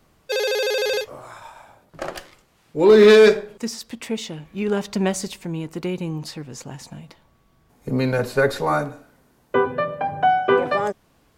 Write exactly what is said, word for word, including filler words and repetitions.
Wooly here. This is Patricia. You left a message for me at the dating service last night. You mean that sex line?